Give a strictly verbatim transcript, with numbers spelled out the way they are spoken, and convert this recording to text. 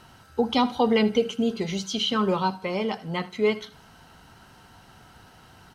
Aucun problème technique justifiant le rappel n'a pu être